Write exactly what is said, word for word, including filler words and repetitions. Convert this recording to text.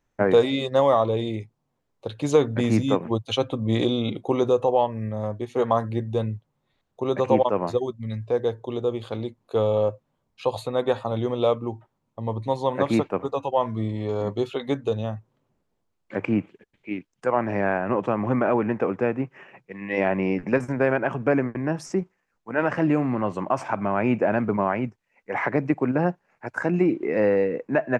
انت ايوه. ايه ناوي على ايه؟ تركيزك اكيد بيزيد طبعا. والتشتت بيقل، كل ده طبعا بيفرق معاك جدا. كل ده اكيد طبعا طبعا. بيزود من انتاجك، كل ده بيخليك آه، شخص ناجح عن اليوم اللي قبله. لما بتنظم اكيد نفسك كل طبعا. ده طبعا بي- بيفرق جدا يعني. اكيد اكيد طبعا. هي نقطه مهمه قوي اللي انت قلتها دي، ان يعني لازم دايما اخد بالي من نفسي، وان انا اخلي يوم منظم، اصحى بمواعيد، انام بمواعيد. الحاجات دي كلها هتخلي آه، ن-